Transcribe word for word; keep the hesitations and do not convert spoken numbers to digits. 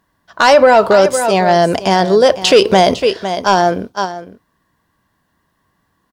eyebrow growth eyebrow serum growth and lip and treatment, lip treatment um, um,